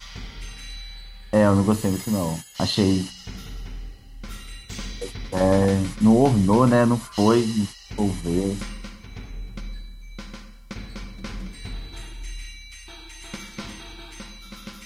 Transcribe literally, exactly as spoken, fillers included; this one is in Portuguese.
É, eu não gostei muito não. Achei. É, não ornou, né? Não foi desenvolver.